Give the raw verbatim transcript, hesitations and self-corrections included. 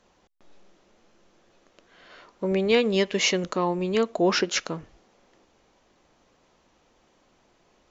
у меня нету щенка у меня кошечка